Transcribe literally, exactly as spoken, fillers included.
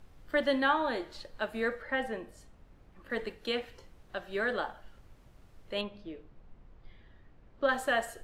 for the knowledge of your presence, and for the gift of your love. Thank you. Bless us